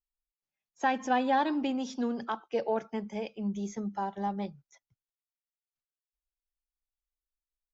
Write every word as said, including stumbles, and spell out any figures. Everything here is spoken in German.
Seit zwei Jahren bin ich nun Abgeordnete in diesem Parlament.